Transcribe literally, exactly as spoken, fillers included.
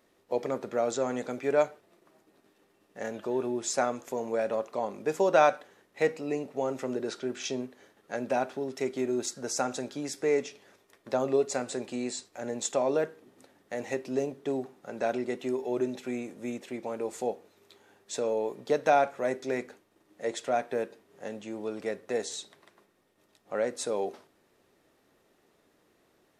open up the browser on your computer and go to sam firmware dot com. Before that, hit link one from the description, and that will take you to the Samsung Keys page. Download Samsung Keys and install it, and hit link two, and that will get you Odin three v three point oh four. So get that, right click, extract it, and you will get this. Alright, so